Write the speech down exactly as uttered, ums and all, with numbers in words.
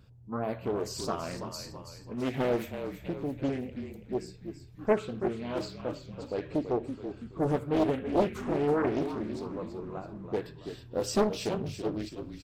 miraculous signs, and we have people being, this, this person being asked questions by people who have made an a priori, to use a lovely Latin bit, assumption that we